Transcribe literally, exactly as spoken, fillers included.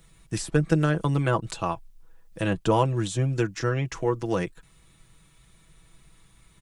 They spent the night on the mountaintop, and at dawn resumed their journey toward the lake.